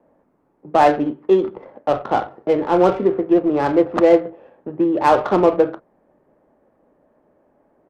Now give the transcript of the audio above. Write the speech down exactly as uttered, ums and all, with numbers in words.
by the Eight of Cups. And I want you to forgive me, I misread the outcome of the